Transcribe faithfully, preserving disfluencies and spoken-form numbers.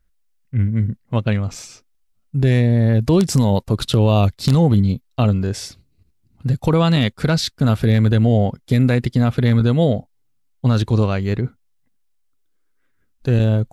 うんうん、わかります。で、ドイツの特徴は機能美にあるんです。で、これはね、クラシックなフレームでも、現代的なフレームでも同じことが言える。で、